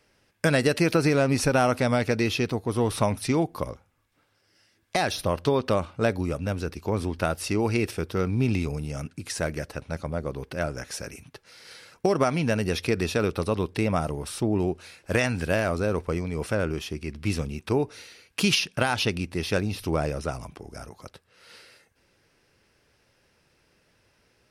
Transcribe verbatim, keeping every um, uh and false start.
Ön egyetért az élelmiszerárak emelkedését okozó szankciókkal? Elstartolt a legújabb nemzeti konzultáció, hétfőtől milliónyian x-elgethetnek a megadott elvek szerint. Orbán minden egyes kérdés előtt az adott témáról szóló, rendre az Európai Unió felelősségét bizonyító, kis rásegítéssel instruálja az állampolgárokat.